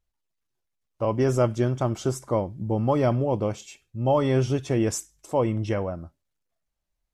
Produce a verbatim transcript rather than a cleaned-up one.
Tobie zawdzięczam wszystko, bo moja młodość, moje życie jest Twoim dziełem.